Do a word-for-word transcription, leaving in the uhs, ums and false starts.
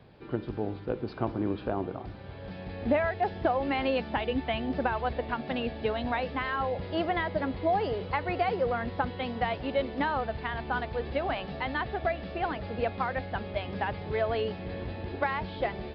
principles that this company was founded on. There are just so many exciting things about what the company is doing right now. Even as an employee, every day you learn something that you didn't know that Panasonic was doing. And that's a great feeling, to be a part of something that's really fresh and